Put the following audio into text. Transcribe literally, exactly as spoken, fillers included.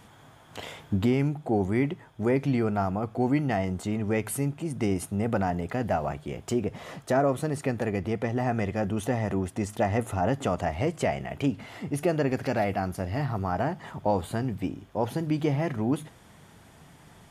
Game Covid वैक्लियो नामक Covid nineteen vaccine किस देश ने बनाने का दावा किया है। ठीक है, चार ऑप्शन इसके अंतर्गत ये, पहला है अमेरिका, दूसरा है रूस, तीसरा है भारत, चौथा है चाइना। ठीक, इसके अंतर्गत का राइट आंसर है हमारा ऑप्शन बी। ऑप्शन बी क्या है, रूस।